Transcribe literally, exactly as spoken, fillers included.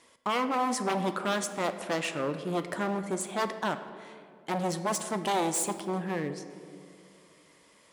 Always when he crossed that threshold, he had come with his head up and his wistful gaze seeking hers.